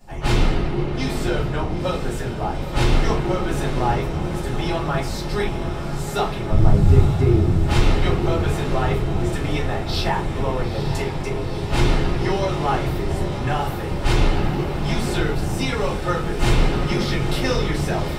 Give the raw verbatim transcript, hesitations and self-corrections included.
You serve no purpose in life. Your purpose in life is to be on my stream, sucking on my dick daily. Your purpose in life is to be in that chat blowing a dick daily. Your life is nothing. You serve zero purpose. You should kill yourself.